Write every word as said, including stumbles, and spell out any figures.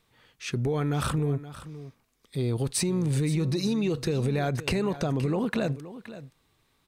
שבו אנחנו רוצים ויודעים יותר ולעדכן אותם, אבל לא רק לעדכן.